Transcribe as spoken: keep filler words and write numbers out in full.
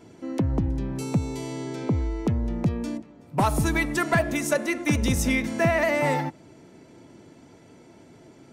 बस विच बैठी सजी तीजी सीट ते